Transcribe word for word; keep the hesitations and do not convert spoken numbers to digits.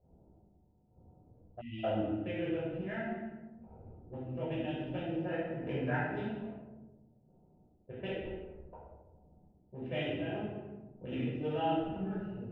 Um, the figures up here, when you drop it down to twenty seconds exactly, the clip will change down. When you get to the last numbers,